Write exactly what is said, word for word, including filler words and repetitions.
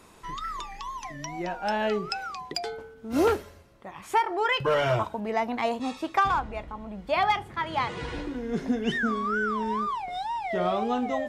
Iya, Ay. Uh, dasar burik. Bruh. Aku bilangin ayahnya Cika loh, biar kamu dijewer sekalian. Jangan dong,